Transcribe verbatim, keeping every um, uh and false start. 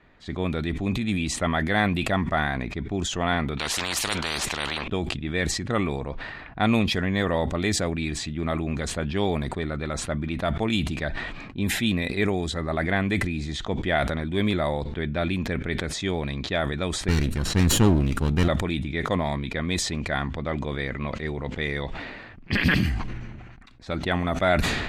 secondo dei punti di vista, ma grandi campane che, pur suonando da sinistra a destra, rintocchi diversi tra loro, annunciano in Europa l'esaurirsi di una lunga stagione, quella della stabilità politica, infine erosa dalla grande crisi scoppiata nel duemilaotto e dall'interpretazione in chiave d'austerità a senso unico della politica economica messa in campo dal governo europeo. Saltiamo una parte